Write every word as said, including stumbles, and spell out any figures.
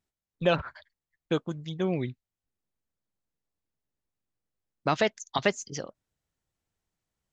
Non, le coup de bidon, oui. Bah en fait, en fait, c'est-